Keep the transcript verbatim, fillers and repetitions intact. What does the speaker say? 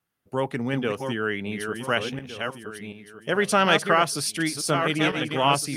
broken window theory needs refreshing. Every time I cross the street, some idiot in a glossy